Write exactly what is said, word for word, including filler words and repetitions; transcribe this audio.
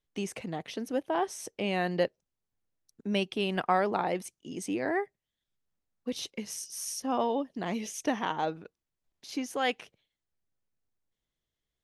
these connections with us and making our lives easier, which is so nice to have. She's like